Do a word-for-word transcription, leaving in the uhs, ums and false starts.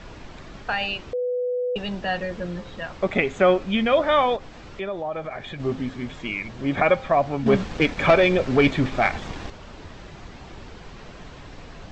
fight even better than the show. Okay, so you know how in a lot of action movies we've seen, we've had a problem with it cutting way too fast.